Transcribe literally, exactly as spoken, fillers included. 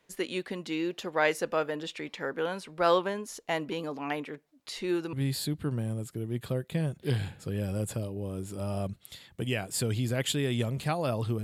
that you can do to rise above industry turbulence, relevance, and being aligned to the be Superman. That's going to be Clark Kent. So yeah, that's how it was. Um, but yeah, so he's actually a young Kal-El who